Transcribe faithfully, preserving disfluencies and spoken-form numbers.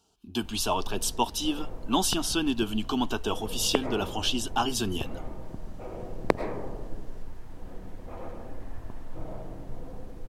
Depuis sa retraite sportive, l'ancien Sun est devenu commentateur officiel de la franchise arizonienne.